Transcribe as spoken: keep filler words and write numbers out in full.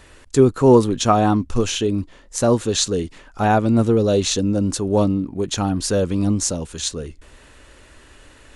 to a cause which I am pushing selfishly, I have another relation than to one which I am serving unselfishly.